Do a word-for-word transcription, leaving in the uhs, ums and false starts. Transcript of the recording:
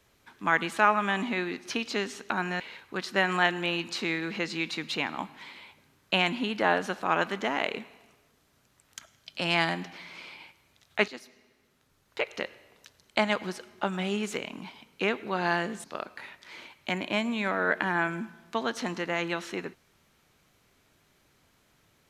Marty Solomon, who teaches on this, which then led me to his YouTube channel. And he does a thought of the day. And I just picked it. And it was amazing. It was a book. And in your um, bulletin today, you'll see the